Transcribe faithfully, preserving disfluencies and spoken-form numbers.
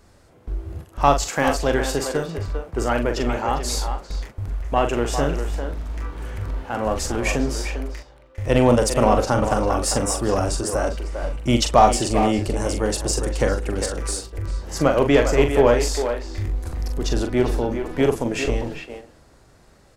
Hotz translator system, designed by Jimmy Hotz. Modular synth, analog solutions. Anyone that's spent a lot of time with analog synths realizes that each box is unique and has very specific characteristics. This is my O B X eight voice, which is a beautiful, beautiful machine.